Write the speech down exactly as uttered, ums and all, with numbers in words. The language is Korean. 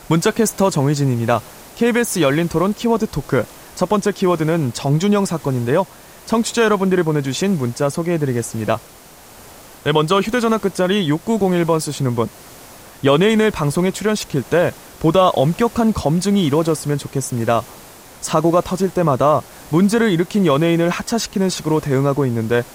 문자캐스터 정희진입니다. 케이비에스 열린 토론 키워드 토크. 첫 번째 키워드는 정준영 사건인데요. 청취자 여러분들이 보내주신 문자 소개해드리겠습니다. 네, 먼저 휴대전화 끝자리 육구공일 번 쓰시는 분. 연예인을 방송에 출연시킬 때 보다 엄격한 검증이 이루어졌으면 좋겠습니다. 사고가 터질 때마다 문제를 일으킨 연예인을 하차시키는 식으로 대응하고 있는데